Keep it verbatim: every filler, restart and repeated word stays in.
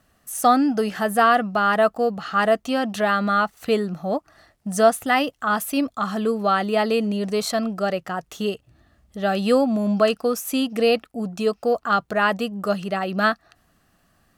सन् दुई हजार बाह्रको भारतीय ड्रामा फिल्म हो जसलाई आसिम अहलुवालियाले निर्देशन गरेका थिए र यो मुम्बईको सी ग्रेड उद्योगको आपराधिक गहिराइमा